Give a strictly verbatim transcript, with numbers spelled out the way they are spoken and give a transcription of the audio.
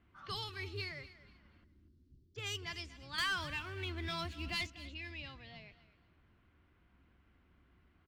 Go over here. Dang, that is loud. I don't even know if you guys can hear me over there.